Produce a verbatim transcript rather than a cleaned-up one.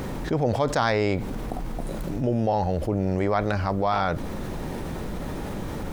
คือผมเข้าใจมุมมองของคุณวิวัฒน์นะครับว่า